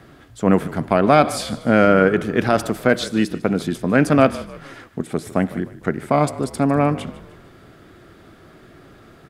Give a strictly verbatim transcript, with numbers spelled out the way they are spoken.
So when we compile that, uh, it, it has to fetch these dependencies from the internet, which was thankfully pretty fast this time around.